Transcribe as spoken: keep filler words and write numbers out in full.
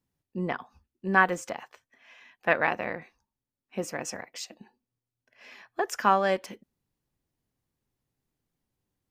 No, not his death, but rather his resurrection. Let's call it